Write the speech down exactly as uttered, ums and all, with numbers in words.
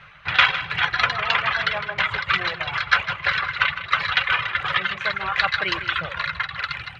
Ano naman si Kira. Ito sa mga kaprito.